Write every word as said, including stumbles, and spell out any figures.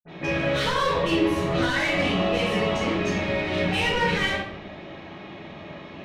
How inspiring is it? Ever have